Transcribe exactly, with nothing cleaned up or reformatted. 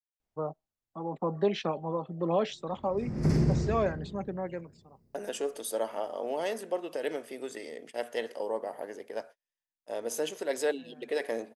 ف- ما بفضلش ما بفضلهاش صراحه قوي. بس اه يعني سمعت ان هو جامد الصراحه. انا شفته الصراحه، وهينزل برضو تقريبا في جزء مش عارف تالت او رابع او حاجه زي كده. آه، بس انا شفت الاجزاء اللي قبل ايوه كده كانت